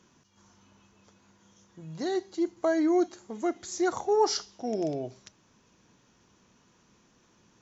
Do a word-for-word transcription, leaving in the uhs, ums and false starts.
дети поют в психушку